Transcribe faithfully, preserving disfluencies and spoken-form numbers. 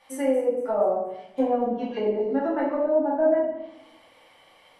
से एक अ, है उनकी प्लेलिस्ट में, तो मेरे को तो मतलब मैं